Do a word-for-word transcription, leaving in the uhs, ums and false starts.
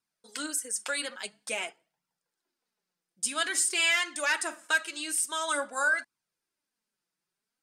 lose his freedom again. Do you understand? Do I have to fucking use smaller words?